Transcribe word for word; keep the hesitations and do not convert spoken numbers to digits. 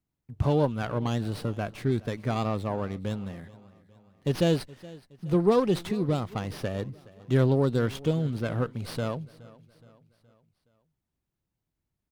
poem that reminds us of that truth that God has already been there. It says, "The road is too rough, I said. Dear Lord, there are stones that hurt me so.